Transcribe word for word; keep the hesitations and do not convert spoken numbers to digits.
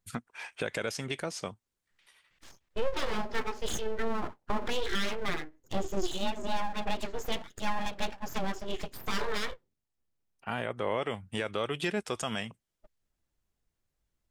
Já quero essa indicação. Então, eu tava assistindo Oppenheimer esses dias e eu lembrei de você, porque eu lembrei que você gosta de ficção, né? Ah, eu adoro. E adoro o diretor também.